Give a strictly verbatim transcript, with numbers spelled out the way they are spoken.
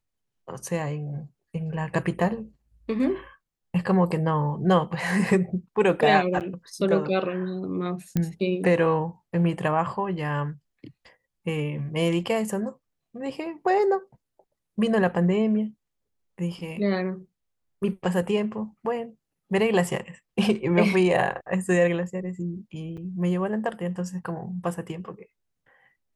o sea, en, en la capital, Ujú. es como que no, no, pues, puro carro Claro, y solo todo. carro nada más, Mm, sí. Pero en mi trabajo ya eh, me dediqué a eso, ¿no? Dije, bueno, vino la pandemia, dije, Claro. mi pasatiempo, bueno, veré glaciares. Y me fui a, a estudiar glaciares y, y me llevó a la Antártida, entonces como un pasatiempo que,